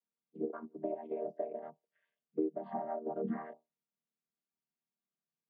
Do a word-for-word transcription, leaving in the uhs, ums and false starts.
Johan på B G och säger att vi behöver de här